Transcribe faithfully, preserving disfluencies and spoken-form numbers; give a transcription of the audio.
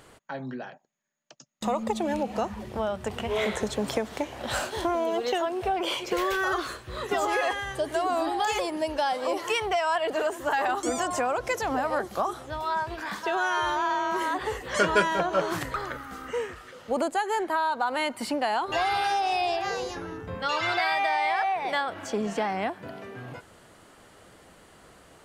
I'm glad. 저렇게 좀 해볼까? 뭐야, 어떡해? 어떻게 좀 귀엽게? 우리 성격이 좋아. 저 지금 불만이 있는 거 아니에요? 웃긴 대화를 들었어요. 우리도 저렇게 좀 해볼까? 좋아. 좋아. 좋아. 모두 짝은 다 마음에 드신가요? 네. 너무나도요? 네. 진짜예요?